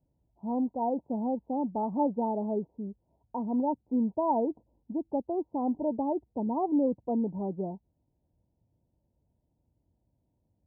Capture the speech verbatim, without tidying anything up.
हम काल्हि शहरसँ बाहर जा रहल छी आ हमरा चिन्ता अछि जे कतौ सांप्रदायिक तनाव ने उत्पन्न भऽ जाय।